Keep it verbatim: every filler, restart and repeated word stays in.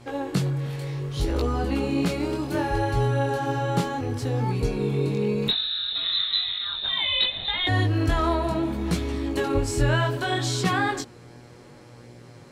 Surely you run to me. No, no suffer.